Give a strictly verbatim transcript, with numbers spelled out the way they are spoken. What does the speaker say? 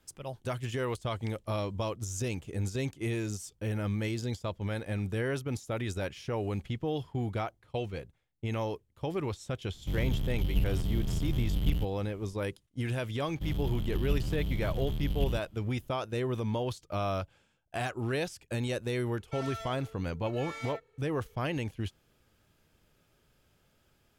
hospital. Doctor Jared was talking uh, about zinc, and zinc is an amazing supplement, and there has been studies that show when people who got COVID, you know, COVID was such a strange thing because you would see these people and it was like you'd have young people who'd get really sick. You got old people that the, we thought they were the most uh, at risk, and yet they were totally fine from it. But what, what they were finding through